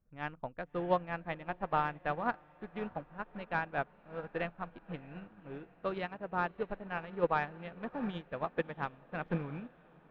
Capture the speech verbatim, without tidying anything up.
งานของกระทรวงงานภายในรัฐบาลแต่ว่าจุดยืนของพรรคในการแบบเออแสดงความคิดเห็นหรือโต้แย้งรัฐบาลเพื่อพัฒนานโยบายอะไรเนี้ยไม่ค่อยมีแต่ว่าเป็นไปทำสนับสนุน